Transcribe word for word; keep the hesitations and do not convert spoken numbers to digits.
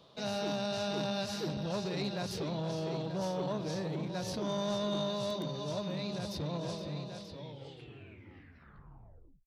وويلة وويلة وويلة